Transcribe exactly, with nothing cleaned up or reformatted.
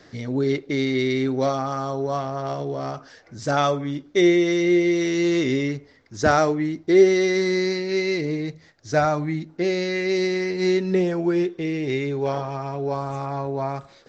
Ewe e wa wa wa zawi e zawi e zawi e newe e wa wa wa